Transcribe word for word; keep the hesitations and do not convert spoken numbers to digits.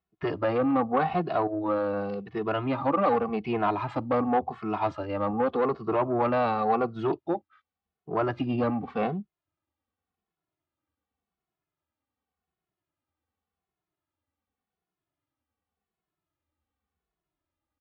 بتبقى يا اما بواحد او آه، بتبقى رمية حرة او رميتين على حسب بقى الموقف اللي حصل، يعني ممنوع ولا تضربه ولا ولا تزقه ولا تيجي جنبه، فاهم؟